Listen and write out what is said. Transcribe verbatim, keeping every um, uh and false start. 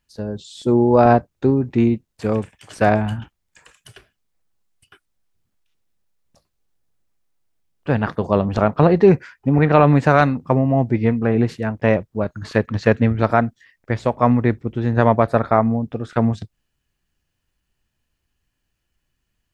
sesuatu di Jogja. Itu enak tuh kalau misalkan, kalau itu ini mungkin kalau misalkan kamu mau bikin playlist yang kayak buat ngeset ngeset nih, misalkan besok kamu diputusin sama pacar kamu terus kamu